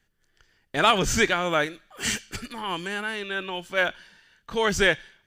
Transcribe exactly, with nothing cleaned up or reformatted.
And I was sick. I was like, no, man, I ain't had no fat. Corey said,